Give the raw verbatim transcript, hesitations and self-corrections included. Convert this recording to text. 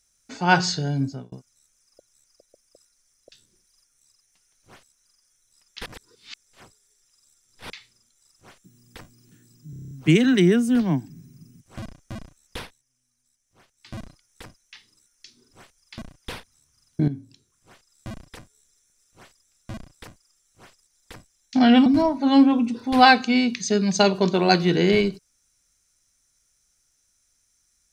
Fashion завод. Beleza, irmão. Hum. Ah, eu não vou fazer um jogo de pular aqui, que você não sabe controlar direito.